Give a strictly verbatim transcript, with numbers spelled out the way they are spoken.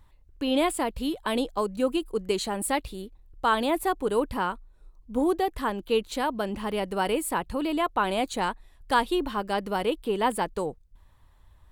पिण्यासाठी आणि औद्योगिक उद्देशांसाठी पाण्याचा पुरवठा भूद थानकेटच्या बंधाऱ्याद्वारे साठवलेल्या पाण्याच्या काही भागाद्वारे केला जातो.